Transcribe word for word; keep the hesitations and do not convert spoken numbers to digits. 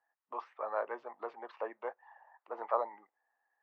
بُص، أنا لازم لازم لبس العيد ده لازم فعلًا